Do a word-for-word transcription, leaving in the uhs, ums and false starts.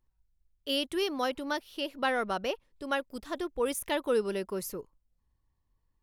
এইটোৱেই মই তোমাক শেষবাৰৰ বাবে তোমাৰ কোঠাটো পৰিষ্কাৰ কৰিবলৈ কৈছোঁ।